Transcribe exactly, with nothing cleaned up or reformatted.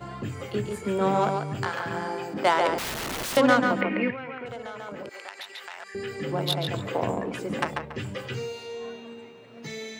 it's not uh, that good enough, or you weren't good enough, or you've actually failed. Way, shape, or form. This is